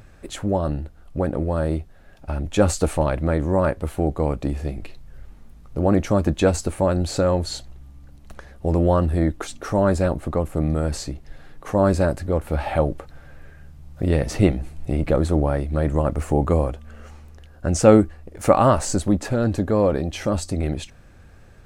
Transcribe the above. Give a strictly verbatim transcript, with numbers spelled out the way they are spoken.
Which one went away um, justified, made right before God, do you think? The one who tried to justify themselves, or the one who cries out for God for mercy, cries out to God for help? Yeah, it's him. He goes away, made right before God. And so for us, as we turn to God in trusting him, it's